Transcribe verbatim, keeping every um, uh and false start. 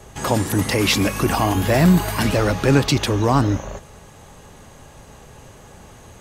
Confrontation that could harm them and their ability to run.